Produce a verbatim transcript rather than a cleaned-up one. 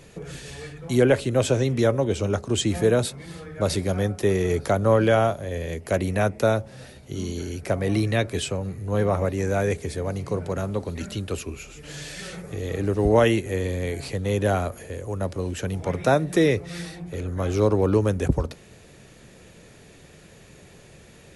Y oleaginosas de invierno, que son las crucíferas, básicamente canola, eh, carinata y camelina, que son nuevas variedades que se van incorporando con distintos usos. Eh, el Uruguay eh, genera eh, una producción importante, el mayor volumen de exportación